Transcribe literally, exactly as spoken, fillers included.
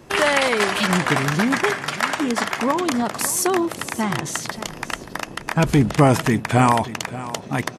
Can you believe it? He is growing up so fast. Happy birthday, pal. I